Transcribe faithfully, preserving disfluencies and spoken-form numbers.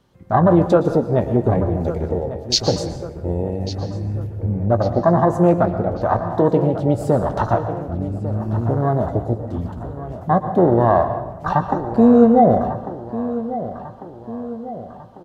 あんまり言っちゃうとね、良くないと言うんだけれど、しっかりする。えー、うん、だから他のハウスメーカーに比べて圧倒的に気密性能が高い。これはね、誇っていい。あとは価格も